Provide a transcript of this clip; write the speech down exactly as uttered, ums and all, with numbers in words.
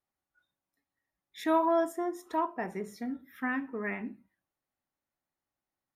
Show horse's top assistant Frank Wren.